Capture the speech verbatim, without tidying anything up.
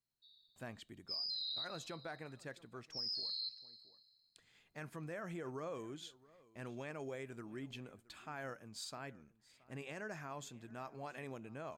Thanks be to God. All right, let's jump back into the text of verse twenty-four. And from there he arose and went away to the region of Tyre and Sidon. And he entered a house and did not want anyone to know.